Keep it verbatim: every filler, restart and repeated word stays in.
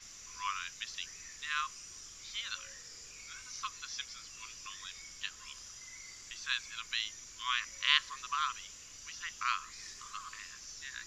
rhino missing. Now, here though, this is something the Simpsons wouldn't normally get wrong. He says it'll be my ass on the Barbie. We say ass, not ass. Yeah,